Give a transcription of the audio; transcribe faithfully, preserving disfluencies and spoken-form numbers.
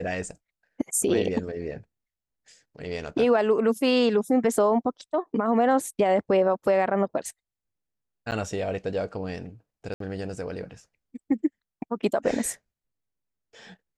Era esa. Muy Sí. bien, muy bien. Muy bien, Ota. Igual Lu- Luffy, Luffy empezó un poquito, más o menos, ya después va- fue agarrando fuerza, Ah, no, sí, ahorita ya va como en tres mil millones de bolívares. un poquito apenas.